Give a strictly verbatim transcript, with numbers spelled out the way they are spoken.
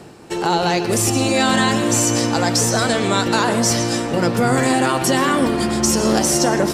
I like whiskey on ice, I like sun in my eyes. Wanna burn it all down, so let's start a